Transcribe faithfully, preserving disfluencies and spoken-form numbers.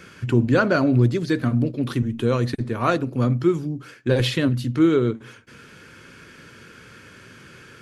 plutôt bien, ben on va dire vous êtes un bon contributeur, et cetera. Et donc on va un peu vous lâcher un petit peu euh,